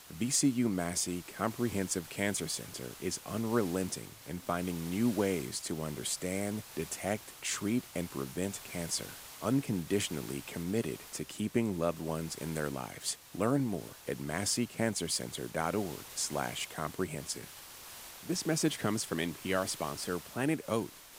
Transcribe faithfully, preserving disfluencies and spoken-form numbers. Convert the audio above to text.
V C U Massey Comprehensive Cancer Center is unrelenting in finding new ways to understand, detect, treat, and prevent cancer. Unconditionally committed to keeping loved ones in their lives. Learn more at massey cancer center dot org slash comprehensive. This message comes from N P R sponsor Planet Oat.